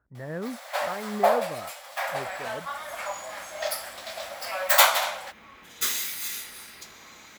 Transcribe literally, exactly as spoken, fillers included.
No, I never, I said.